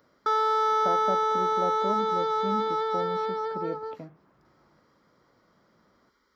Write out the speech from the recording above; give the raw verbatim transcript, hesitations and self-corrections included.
Как открыть лоток для симки с помощью скрепки.